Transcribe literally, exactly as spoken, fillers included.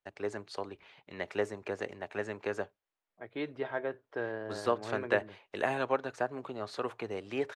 إنك لازم تصلّي، إنك لازم كذا، إنك لازم كذا. أكيد دي حاجات بالضبط، مهمة فأنت جدًا. الأهل برضك ساعات ممكن يأثّروا في كده، ليه